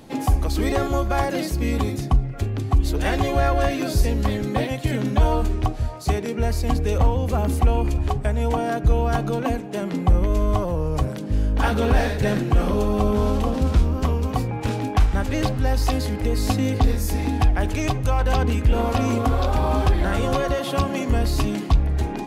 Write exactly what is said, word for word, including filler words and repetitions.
Cause we don't move by the Spirit. So anywhere where you see me, make you know. Say the blessings, they overflow. Anywhere I go, I go let them know. I go let them know. Now these blessings you they see, I give God all the glory. Now you where they show me mercy.